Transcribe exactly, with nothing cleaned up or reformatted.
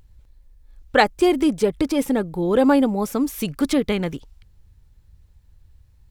ప్రత్యర్థి జట్టు చేసిన ఘోరమైన మోసం సిగ్గుచేటైనది.